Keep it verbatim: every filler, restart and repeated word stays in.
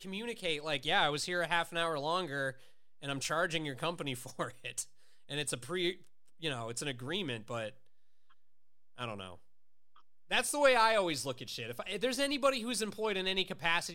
communicate like, yeah, I was here a half an hour longer and I'm charging your company for it. And it's a pre, you know, it's an agreement, but I don't know. That's the way I always look at shit. If, I, if there's anybody who's employed in any capacity